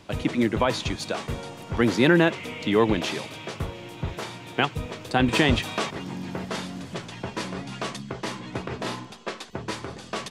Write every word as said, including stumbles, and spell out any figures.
by keeping your device juiced up. It brings the internet to your windshield. Well, time to change.